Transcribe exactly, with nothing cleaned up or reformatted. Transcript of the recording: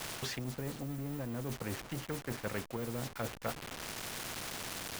siempre un bien ganado prestigio que se recuerda hasta